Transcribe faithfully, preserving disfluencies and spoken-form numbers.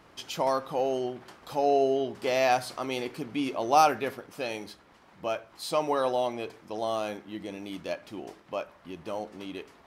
charcoal, coal, gas. I mean, it could be a lot of different things, but somewhere along the, the line, you're going to need that tool, but you don't need it